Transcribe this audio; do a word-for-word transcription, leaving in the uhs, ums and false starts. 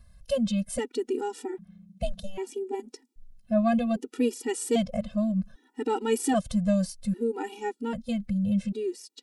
Genji accepted the offer, thinking as he went, I wonder what the priest has said at home about myself to those to whom I have not yet been introduced.